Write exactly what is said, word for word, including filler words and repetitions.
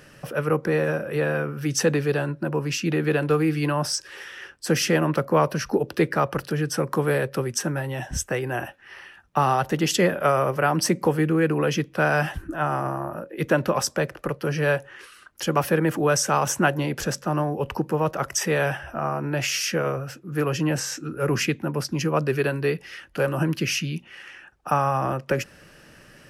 V Evropě je více dividend nebo vyšší dividendový výnos, což je jenom taková trošku optika, protože celkově je to víceméně stejné. A teď ještě v rámci covidu je důležité i tento aspekt, protože třeba firmy v U S A snadněji přestanou odkupovat akcie, než vyloženě rušit nebo snižovat dividendy. To je mnohem těžší. A takže